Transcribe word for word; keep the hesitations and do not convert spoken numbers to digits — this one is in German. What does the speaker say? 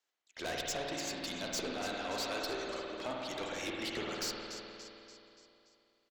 Gleichzeitig sind die nationalen Haushalte in Europa jedoch erheblich gewachsen.